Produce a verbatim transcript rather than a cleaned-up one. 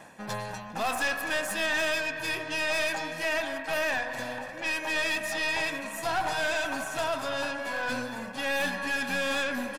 Naz etme sevdiğim gel benim için salım salım. Gel gülüm